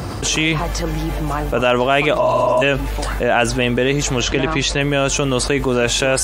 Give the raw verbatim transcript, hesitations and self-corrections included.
چی و در واقع اگه از بین بره هیچ مشکلی پیش نمیاد چون نسخه گذشته